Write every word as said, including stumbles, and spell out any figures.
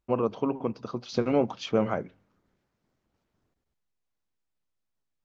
مرة ادخله كنت دخلت السينما وما كنتش فاهم حاجة.